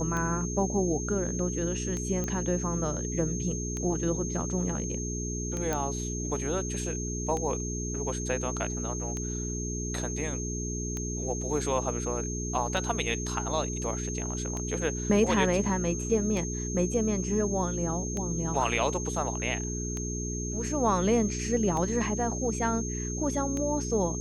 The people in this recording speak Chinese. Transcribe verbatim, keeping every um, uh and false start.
我妈包括我个人都觉得是先看对方的人品，我觉得会比较重要一点。对啊，我觉得就是包括如果是在一段感情当中，肯定我不会说好比说哦，但他们也谈了一段时间了是吗？就是没谈没谈没见面没见面只是网聊网聊网聊都不算网恋，不是网恋只是聊，就是还在互相互相摸索